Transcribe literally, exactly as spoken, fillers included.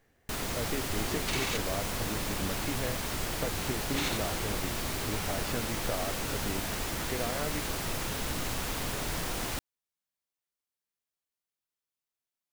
ਅਤੇ ਬੇਸ਼ੱਕ ਇਹ ਪਰਿਵਾਰ ਅਜੇ ਖਿਦਮਤੀ ਹੈ, ਪਰ ਖੇਤੀ ਇਲਾਕਿਆਂ ਵਿੱਚ ਰਿਹਾਇਸ਼ਾਂ ਦੀ ਘਾਟ ਅਤੇ ਕਿਰਾਇਆ ਵੀ